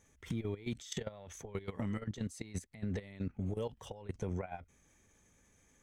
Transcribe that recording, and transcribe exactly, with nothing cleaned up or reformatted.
P O H uh, for your emergencies, and then we'll call it a wrap.